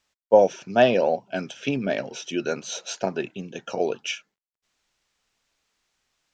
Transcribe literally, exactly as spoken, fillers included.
Both male and female students study in the college.